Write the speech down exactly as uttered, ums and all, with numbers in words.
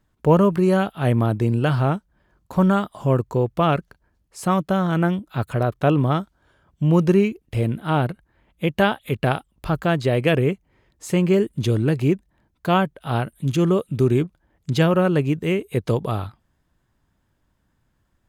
ᱯᱚᱨᱚᱵᱽ ᱨᱮᱭᱟᱜ ᱟᱭᱢᱟ ᱫᱤᱱ ᱞᱟᱦᱟ ᱠᱷᱚᱱᱟᱜ ᱦᱚᱲᱠᱚ ᱯᱟᱨᱠ, ᱥᱟᱣᱛᱟ ᱟᱱᱟᱜ ᱟᱠᱷᱲᱟ ᱛᱟᱞᱢᱟ, ᱢᱩᱫᱽᱨᱤ ᱴᱷᱮᱱ ᱟᱨ ᱮᱴᱟᱜ ᱮᱴᱟᱜ ᱯᱷᱟᱸᱠᱟ ᱡᱟᱭᱜᱟ ᱨᱮ ᱥᱮᱸᱜᱮᱞ ᱡᱳᱞ ᱞᱟᱹᱜᱤᱫ ᱠᱟᱴ ᱟᱨ ᱡᱳᱞᱳᱜ ᱫᱩᱨᱤᱵᱽ ᱡᱟᱣᱨᱟ ᱞᱟᱹᱜᱤᱫ ᱮ ᱮᱛᱚᱦᱚᱵᱼᱟ ᱾